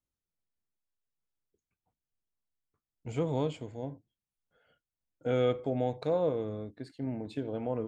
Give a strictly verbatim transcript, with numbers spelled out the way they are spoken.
Je vois, je vois. Euh, pour mon cas, euh, qu'est-ce qui me motive vraiment le